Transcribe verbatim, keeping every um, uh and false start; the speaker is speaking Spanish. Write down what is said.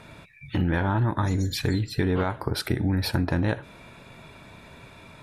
En verano hay un servicio de barcos que une Santander.